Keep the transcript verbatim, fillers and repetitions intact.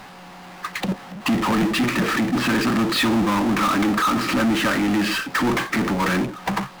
Die Politik der Friedensresolution war unter einem Kanzler Michaelis tot geboren.